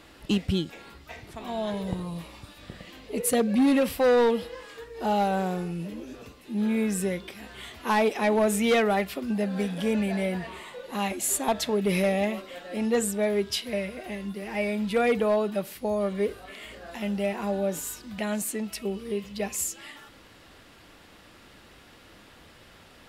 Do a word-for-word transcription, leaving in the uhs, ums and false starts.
E P. Oh, it's a beautiful um, music. I, I was here right from the beginning, and I sat with her in this very chair, and I enjoyed all the four of it, and uh, I was dancing to it just